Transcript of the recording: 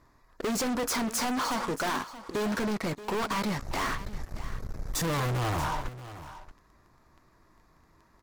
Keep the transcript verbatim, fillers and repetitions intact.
의정부 참찬 허후가 림군을 뵙고 아뢰었다. 전하,